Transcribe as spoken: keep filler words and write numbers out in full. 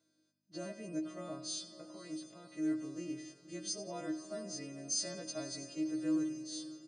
Wiping the cross, according to popular belief, gives the water cleansing and sanitizing capabilities.